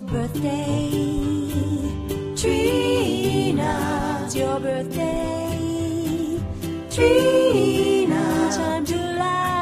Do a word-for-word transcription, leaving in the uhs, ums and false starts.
Birthday, Trina, it's your birthday, Trina.